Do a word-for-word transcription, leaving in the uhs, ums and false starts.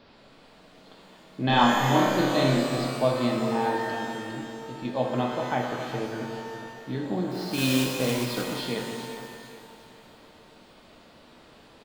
Now, one of the things this plugin has done for you, if you open up the Hypershader, you're going to see a surface shader.